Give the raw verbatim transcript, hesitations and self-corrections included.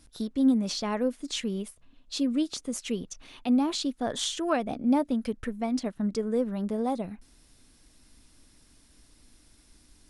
Keeping in the shadow of the trees, she reached the street, and now she felt sure that nothing could prevent her from delivering the letter.